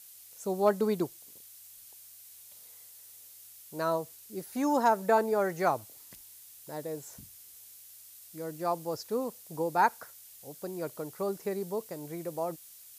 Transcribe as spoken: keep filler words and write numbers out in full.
So what do we do? Now, if you have done your job, that is, your job was to go back, open your control theory book and read about